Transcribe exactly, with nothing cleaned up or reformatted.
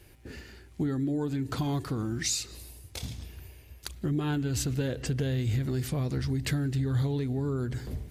We are more than conquerors. Remind us of that today, Heavenly Father, as we turn to your holy word.